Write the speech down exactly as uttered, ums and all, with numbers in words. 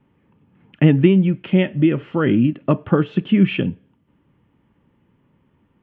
And then you can't be afraid of persecution.